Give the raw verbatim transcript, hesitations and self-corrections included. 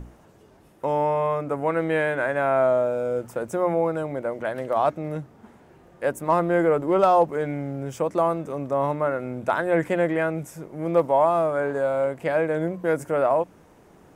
Und da wohnen wir in einer Zwei-Zimmer-Wohnung mit einem kleinen Garten. Jetzt machen wir gerade Urlaub in Schottland und da haben wir einen Daniel kennengelernt. Wunderbar, weil der Kerl, der nimmt mir jetzt gerade auf.